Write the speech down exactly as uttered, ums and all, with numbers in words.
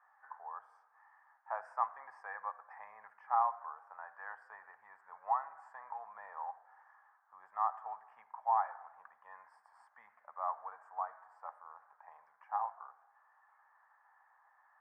the course, has something to say about the pain of childbirth, and I dare say that he is the one single male who is not told to keep quiet when he begins to speak about what it's like to suffer the pains of childbirth.